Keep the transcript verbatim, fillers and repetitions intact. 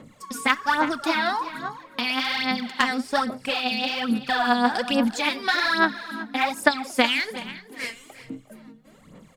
Saka Hotel, and I also gave the give Genma uh, some sand.